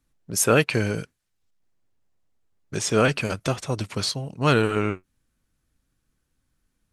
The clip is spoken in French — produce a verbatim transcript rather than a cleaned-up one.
Mais c'est vrai que, mais c'est vrai qu'un tartare de poisson, moi, le,